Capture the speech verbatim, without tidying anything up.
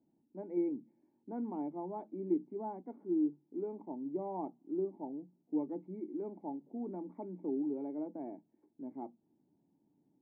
นั่นเองนั่นหมายความว่า elite ที่ว่าก็คือเรื่องของยอดเรื่องของหัวกะทิเรื่องของผู้นำขั้นสูงหรืออะไรก็แล้วแต่นะครับ